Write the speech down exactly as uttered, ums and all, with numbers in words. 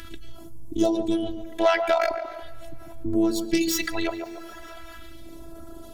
Yellow Gold Black Dial was basically a